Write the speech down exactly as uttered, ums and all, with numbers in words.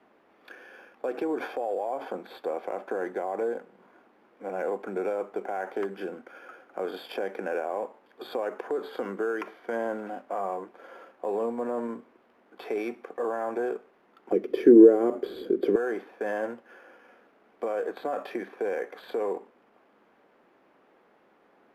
like it would fall off and stuff after I got it. And I opened it up, the package, and I was just checking it out. So I put some very thin um, aluminum tape around it, like two wraps. It's very thin, but it's not too thick. So